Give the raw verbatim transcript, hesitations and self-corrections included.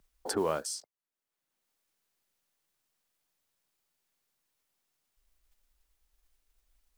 to us.